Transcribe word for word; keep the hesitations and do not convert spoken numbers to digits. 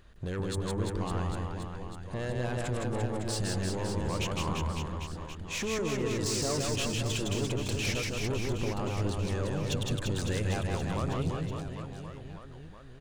There was no reply, and after a moment Samuel rushed on. Surely it is selfish of Mister Wickham to shut poor people out of his mill just because they have no money.